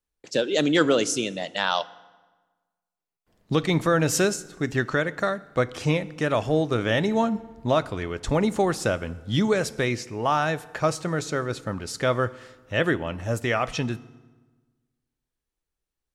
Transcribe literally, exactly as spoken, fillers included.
So, I mean, you're really seeing that now. Looking for an assist with your credit card, but can't get a hold of anyone? Luckily, with twenty-four seven U S-based live customer service from Discover, everyone has the option to